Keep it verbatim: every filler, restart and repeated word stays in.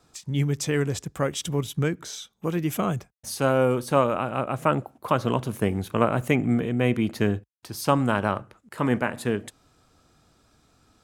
new materialist approach towards MOOCs. What did you find? So so I, I found quite a lot of things, but I think maybe to, to sum that up, coming back to